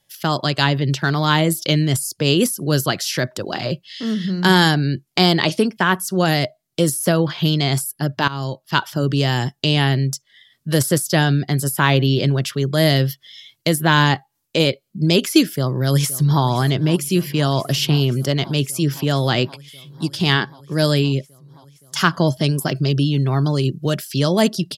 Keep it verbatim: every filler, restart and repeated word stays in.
felt like I've internalized in this space was like stripped away. Mm-hmm. Um, and I think that's what is so heinous about fat phobia and the system and society in which we live is that it makes you feel really small and it makes you feel ashamed and it makes you feel like you can't really tackle things like maybe you normally would feel like you